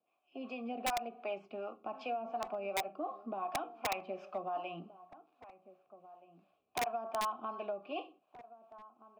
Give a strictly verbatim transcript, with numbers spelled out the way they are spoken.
ఈ ginger garlic paste పచ్చి వాసన పోయే వరకు బాగా ఫ్రై చేసుకోవాలి. తర్వాత అందులోకి తర్వాత